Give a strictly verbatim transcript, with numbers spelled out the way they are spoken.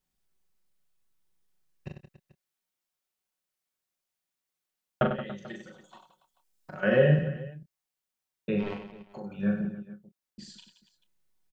A ver, eh, comida con queso.